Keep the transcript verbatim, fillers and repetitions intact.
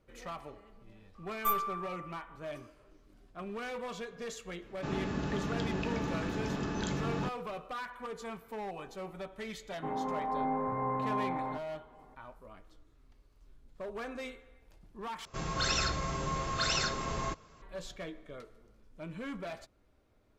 Travel. Yeah. Where was the roadmap then? And where was it this week when the Israeli bulldozers drove over backwards and forwards over the peace demonstrator, killing her outright? But when the rational a scapegoat, and who better